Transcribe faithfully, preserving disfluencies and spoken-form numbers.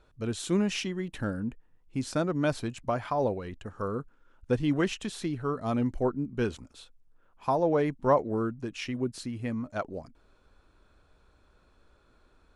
But as soon as she returned, he sent a message by Holloway to her that he wished to see her on important business. Holloway brought word that she would see him at once.